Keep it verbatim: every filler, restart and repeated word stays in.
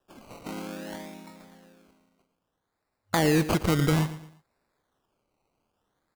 А эти когда?